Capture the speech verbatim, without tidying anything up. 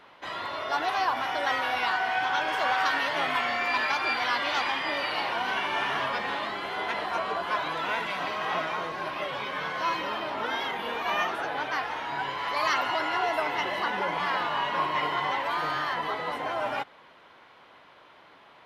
เราไม่เคยออกมาเตือนเลยอ่ะเราก็รู้สึกว่าครั้งนี้เออมันมันก็ถึงเวลาที่เราต้องพูดแล้วนั่นเป็นความผิดพลาดหรือว่าไงก็รู้สึกว่าแบบหลายๆคนก็เลยโดนแฟนคลับด่าโดนแฟนคลับว่าบางคนก็เลย